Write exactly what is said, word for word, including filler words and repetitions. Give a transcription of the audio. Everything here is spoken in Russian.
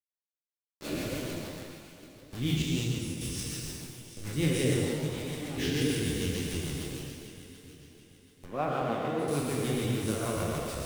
Личный. Где взять? Пишите. Важно, кто деньги захватывать.